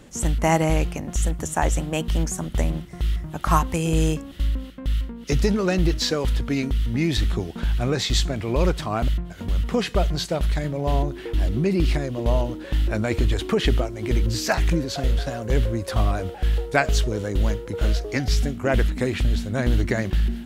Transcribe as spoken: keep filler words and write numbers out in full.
synthetic and synthesizing, making something, a copy. It didn't lend itself to being musical unless you spent a lot of time. And when push-button stuff came along and MIDI came along and they could just push a button and get exactly the same sound every time, that's where they went, because instant gratification is the name of the game.